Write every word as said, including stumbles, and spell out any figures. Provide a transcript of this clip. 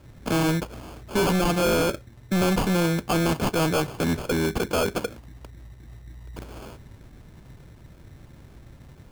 and he's never mentioning unnecessary actions to the guys.